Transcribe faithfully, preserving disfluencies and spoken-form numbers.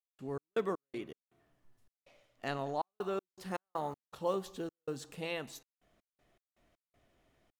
were liberated. And a lot of those towns close to those camps